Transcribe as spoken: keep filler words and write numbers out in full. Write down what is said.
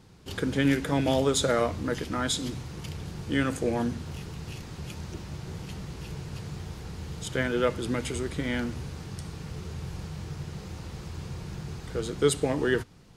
Continue to comb all this out, make it nice and uniform. Stand it up as much as we can, because at this point we have